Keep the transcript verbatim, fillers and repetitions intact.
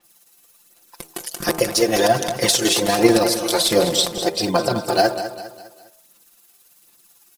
Aquest gènere és originari de les regions de clima temperat